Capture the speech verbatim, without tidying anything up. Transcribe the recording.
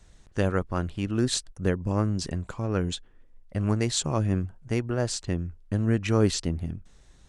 Thereupon he loosed their bonds and collars, and when they saw him, they blessed him and rejoiced in him.